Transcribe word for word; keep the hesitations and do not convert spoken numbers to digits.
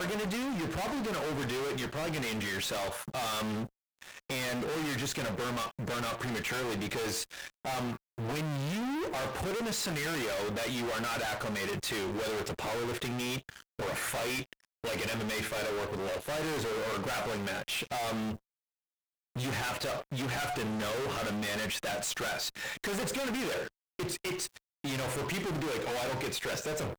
going to do, you're probably going to overdo it, and you're probably going to injure yourself, um, and or you're just going to burn up, burn out prematurely, because um, when you are put in a scenario that you are not acclimated to, whether it's a powerlifting meet or a fight, like an M M A fight, I work with a lot of fighters, or, or a grappling match, um, you have to you have to know how to manage that stress, because it's going to be there. It's it's you know, for people to be like, oh, I don't get stressed, that's a